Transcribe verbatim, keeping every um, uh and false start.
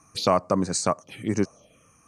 saattamisessa Yhdysvaltojen